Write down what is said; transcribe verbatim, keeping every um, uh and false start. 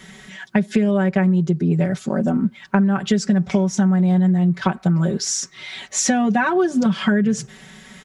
I feel like I need to be there for them. I'm not just going to pull someone in and then cut them loose. So that was the hardest